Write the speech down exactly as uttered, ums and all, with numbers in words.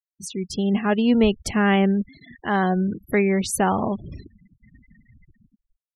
this routine? How do you make time um, for yourself?